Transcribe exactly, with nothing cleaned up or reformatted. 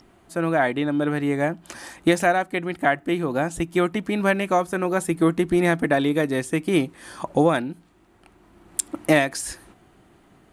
Option होगा ID number भरिएगा। यह सारा आपके एडमिट कार्ड पे ही होगा। सिक्योरिटी पिन भरने का ऑप्शन होगा। सिक्योरिटी पिन यहाँ पे डालिएगा, जैसे कि वन एक्स